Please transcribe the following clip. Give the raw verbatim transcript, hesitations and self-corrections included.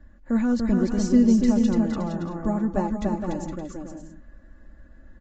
Her husband, with a soothing touch on her arm, brought her back to the present.